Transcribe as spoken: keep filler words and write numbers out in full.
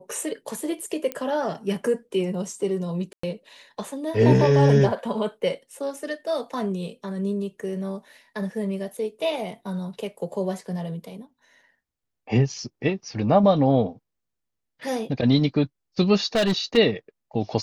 薬、こすりつけてから焼くっていうのをしてるのを見て、あ、そんな方法があるんだええと思って、そうするとパンにあのニンニクの、あの風味がついて、あの結構香ばしくなるみたいな。え、す、え、それ生の、はい。なんかニンニク潰したりして、こう、こ